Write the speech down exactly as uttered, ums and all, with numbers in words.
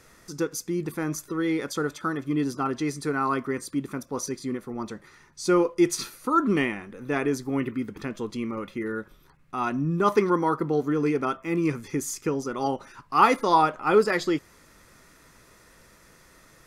Speed defense three at start of turn. If unit is not adjacent to an ally, grants speed defense plus six unit for one turn. So it's Ferdinand that is going to be the potential demote here. Uh, nothing remarkable really about any of his skills at all. I thought I was actually